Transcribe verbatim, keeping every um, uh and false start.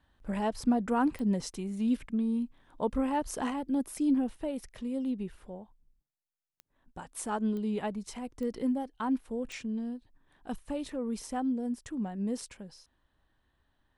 Perhaps my drunkenness deceived me, or perhaps I had not seen her face clearly before. But suddenly I detected in that unfortunate a fatal resemblance to my mistress.